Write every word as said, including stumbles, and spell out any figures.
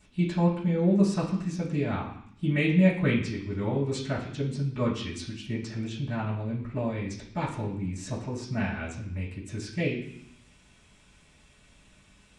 He taught me all the subtleties of the art. He made me acquainted with all the stratagems and dodges which the intelligent animal employs to baffle these subtle snares and make its escape.